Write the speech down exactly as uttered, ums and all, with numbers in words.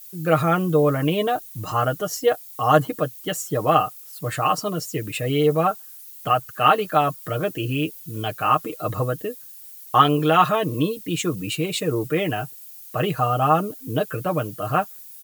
ग्रहान्दोलनेन भारतस्य आधिपत्यस्य वा स्वशासनस्य विषये वा तात्कालिका प्रगतिः न कापि अभवत्। आङ्ग्लाः नीतिषु विशेषरूपेण परिहारान् न कृतवन्तः।